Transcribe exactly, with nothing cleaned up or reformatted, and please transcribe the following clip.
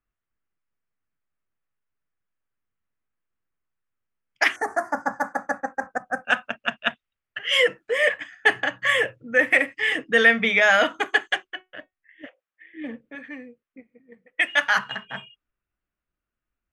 De del Envigado.